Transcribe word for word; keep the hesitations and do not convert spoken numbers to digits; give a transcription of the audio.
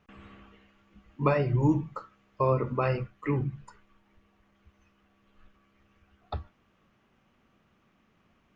By hook or by crook.